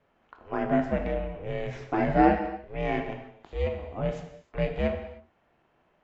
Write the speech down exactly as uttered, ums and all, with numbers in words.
My best friend is Faisal. Me and him always play game.